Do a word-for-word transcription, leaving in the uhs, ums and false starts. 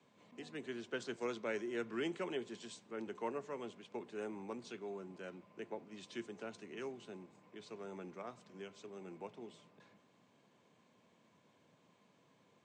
It's been created especially for us by the Ayr Brewing Company, which is just round the corner from us. We spoke to them months ago, and um, they come up with these two fantastic ales, and we're selling them in draft, and they're selling them in bottles.